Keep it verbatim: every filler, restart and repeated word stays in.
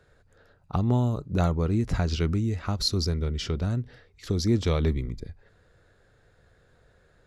اما درباره تجربه حبس و زندانی شدن یک توضیح جالبی میده.